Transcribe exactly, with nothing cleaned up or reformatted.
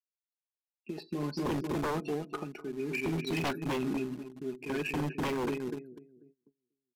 His most important contributions have been in irrigation theory.